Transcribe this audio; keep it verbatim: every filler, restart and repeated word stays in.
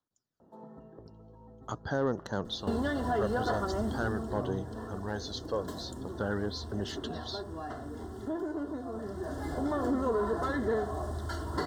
A Parent Council represents the parent body and raises funds for various initiatives.